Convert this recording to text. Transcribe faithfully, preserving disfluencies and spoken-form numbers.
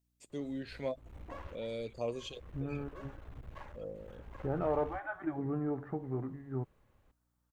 bir uyuşma e, tarzı şey. Hmm. E, Yani arabayla bile uzun yol çok zor. Yol.